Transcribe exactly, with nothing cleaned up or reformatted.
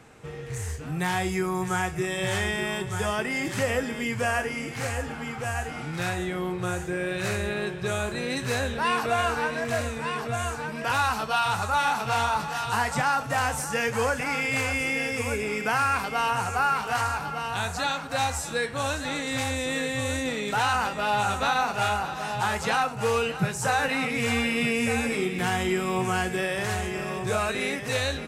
نیومده داری دل میبری نیومده داری دل میبری به به به به عجب دست گلی به به به به عجب دست گلی به به به به عجب گل پسری نیومده داری دل